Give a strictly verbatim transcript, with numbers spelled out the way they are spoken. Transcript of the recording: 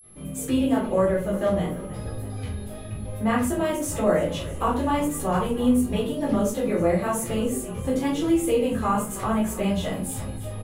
Speeding up order fulfillment. Maximized storage. Optimized slotting means making the most of your warehouse space, potentially saving costs on expansions.